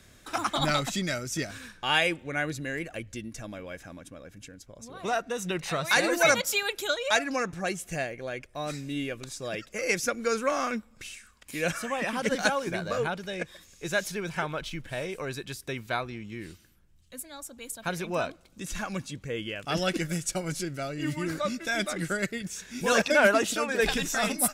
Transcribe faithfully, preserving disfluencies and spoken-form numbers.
No, she knows. Yeah. I when I was married, I didn't tell my wife how much my life insurance policy was. Well, that, there's no trust. I didn't want that she would kill you. I didn't want a price tag like on me. I was just like, hey, if something goes wrong, you know. So wait, how do they value that? Then? How do they? Is that to do with how much you pay, or is it just they value you? Isn't it also based on how does it income? work? It's how much you pay, yeah. I like if it's how much they value you. you. That's great. Well, like, no, like surely they can see.